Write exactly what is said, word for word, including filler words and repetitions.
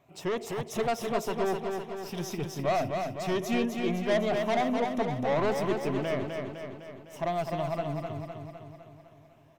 죄 자체가 싫어서도 싫으시겠지만 죄 지은 인간이 하나님으로부터 멀어지기 때문에 사랑하시는 하나님